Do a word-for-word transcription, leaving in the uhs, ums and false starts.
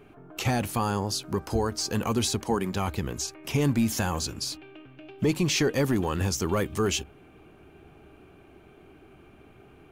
C A D files, reports, and other supporting documents can be thousands. Making sure everyone has the right version